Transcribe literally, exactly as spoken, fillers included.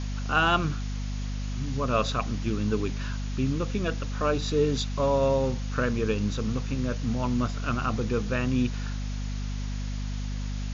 Um, what else happened during the week? Been looking at the prices of Premier Inns. I'm looking at Monmouth and Abergavenny.